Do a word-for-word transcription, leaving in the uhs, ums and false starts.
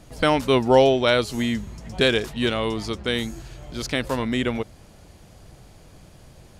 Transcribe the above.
Filmed the role as we did it. You know, it was a thing. It just came from a meeting with